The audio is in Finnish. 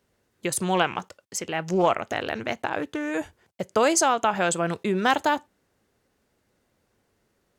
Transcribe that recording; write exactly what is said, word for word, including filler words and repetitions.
jos molemmat silleen vuorotellen vetäytyy. Et toisaalta he olisivat voinut ymmärtää